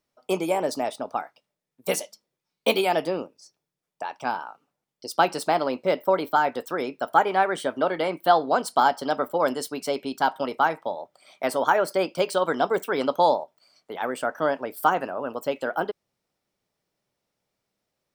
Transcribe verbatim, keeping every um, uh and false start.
Indiana's national park. Visit Indiana Dunes dot com. Despite dismantling Pitt forty-five to three, the Fighting Irish of Notre Dame fell one spot to number four in this week's A P Top twenty-five poll, as Ohio State takes over number three in the poll. The Irish are currently five and oh and will take their undefeated